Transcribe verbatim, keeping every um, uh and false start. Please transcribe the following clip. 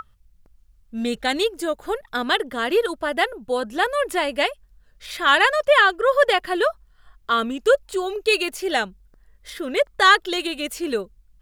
Mechanic যখন আমার গাড়ির উপাদান বদলানোর জায়গায় সারানোতে আগ্রহ দেখাল, আমি তো চমকে গেছিলাম। শুনে তাক লেগে গেছিল!